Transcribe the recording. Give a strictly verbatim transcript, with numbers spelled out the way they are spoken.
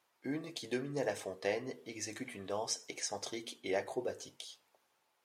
Une qui domina la fontaine exécute une danse excentrique et acrobatique.